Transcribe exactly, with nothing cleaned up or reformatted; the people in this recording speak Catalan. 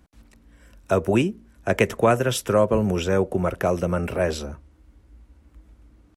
Avui, aquest quadre es troba al Museu Comarcal de Manresa.